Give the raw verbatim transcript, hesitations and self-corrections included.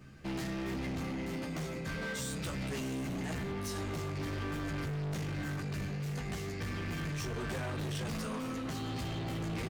Stoppé net. Je regarde et j'attends. Et